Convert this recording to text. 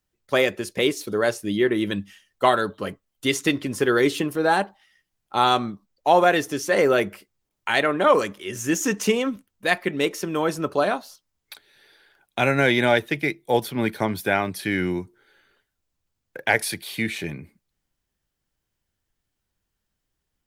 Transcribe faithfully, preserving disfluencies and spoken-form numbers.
play at this pace for the rest of the year to even garner like distant consideration for that. Um, all that is to say, like, I don't know, like, is this a team that could make some noise in the playoffs? I don't know. You know, I think it ultimately comes down to execution.